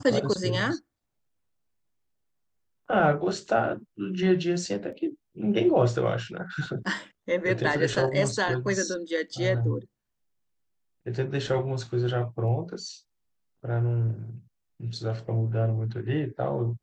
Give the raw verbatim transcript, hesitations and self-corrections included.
de várias cozinhar? coisas. Ah, gostar do dia a dia, assim, até que ninguém gosta, eu acho, né? É Eu tento verdade, deixar essa, algumas essa coisa coisas, do dia a dia é ah, dura. eu tento deixar algumas coisas já prontas, para não, não precisar ficar mudando muito ali e tal.